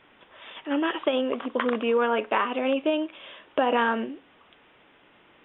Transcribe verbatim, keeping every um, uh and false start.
And I'm not saying that people who do are, like, bad or anything, but, um,